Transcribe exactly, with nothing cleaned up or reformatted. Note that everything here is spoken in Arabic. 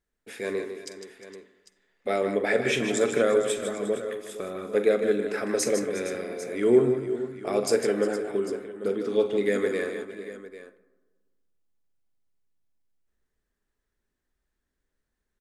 يعني ب- ما بحبش المذاكرة أوي بصراحة يا مارك، فباجي قبل الامتحان مثلا بيوم أقعد أذاكر المنهج كله، ده بيضغطني جامد يعني.